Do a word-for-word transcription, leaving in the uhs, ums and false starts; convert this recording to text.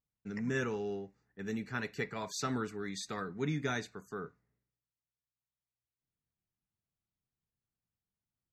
in the middle, and then you kind of kick off. Summer's where you start. What do you guys prefer?